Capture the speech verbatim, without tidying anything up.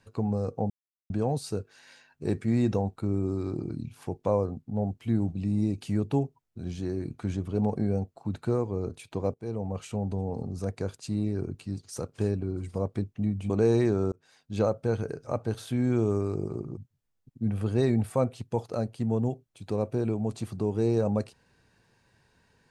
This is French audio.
comme euh, ambiance. Et puis, donc, euh, il faut pas non plus oublier Kyoto, j'ai, que j'ai vraiment eu un coup de cœur. Euh, Tu te rappelles, en marchant dans un quartier euh, qui s'appelle, euh, je me rappelle plus du soleil, euh, j'ai aper- aperçu euh, une vraie, une femme qui porte un kimono. Tu te rappelles, le motif doré, un